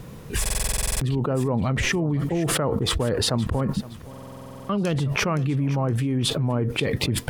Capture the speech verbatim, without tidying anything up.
things will go wrong. I'm sure we've all felt this way at some point. I'm going to try and give you my views and my objective